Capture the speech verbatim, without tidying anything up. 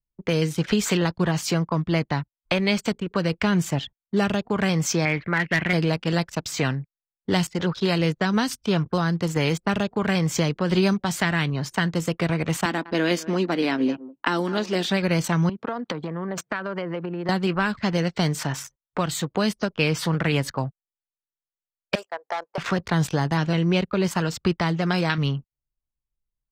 Es difícil la curación completa. En este tipo de cáncer, la recurrencia es más la regla que la excepción. La cirugía les da más tiempo antes de esta recurrencia y podrían pasar años antes de que regresara, pero es muy variable. A unos les regresa muy pronto y en un estado de debilidad y baja de defensas. Por supuesto que es un riesgo. El cantante fue trasladado el miércoles al hospital de Miami.